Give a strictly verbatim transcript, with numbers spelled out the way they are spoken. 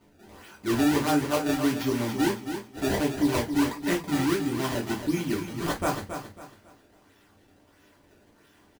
Le général va envoyer Diomango pour conclure pour inclure devant la dépouille du papa.